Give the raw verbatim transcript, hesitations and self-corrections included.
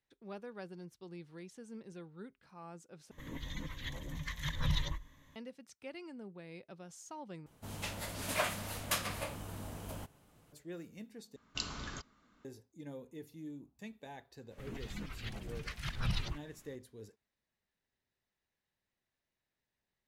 whether residents believe racism is a root cause of and if it's getting in the way of us solving them. What's really interesting is, you know, if you think back to the O J Simpson verdict, the United States was